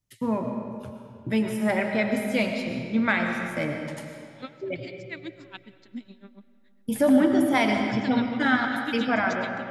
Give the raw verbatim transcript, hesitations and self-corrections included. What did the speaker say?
Tipo, vem essa série porque é viciante demais essa série. Eu acho que tem que ser muito rápido também. Eu- E são muitas séries, porque Nossa, são mas muitas eu, eu senti bastante temporada. tempo.